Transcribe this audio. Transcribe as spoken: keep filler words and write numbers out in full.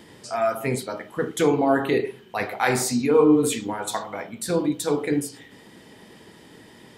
uh, things about the crypto market, like I C Os, you want to talk about utility tokens.